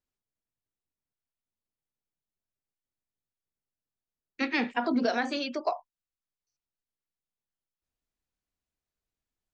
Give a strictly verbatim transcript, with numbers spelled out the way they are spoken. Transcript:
Mm-mm, aku juga masih itu kok.